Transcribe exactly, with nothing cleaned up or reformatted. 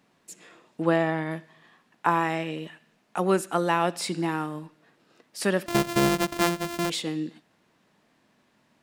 where I, I was allowed to now sort of